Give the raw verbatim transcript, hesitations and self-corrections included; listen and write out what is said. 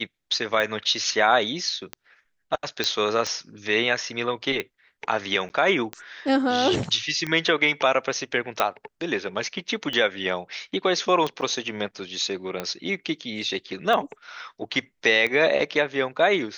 e você vai noticiar isso, as pessoas as- veem e assimilam o quê? Avião caiu. Aham. Gi- Dificilmente alguém para para se perguntar, beleza, mas que tipo de avião? E quais foram os procedimentos de segurança? E o que que isso e aquilo? Não. O que pega é que avião caiu.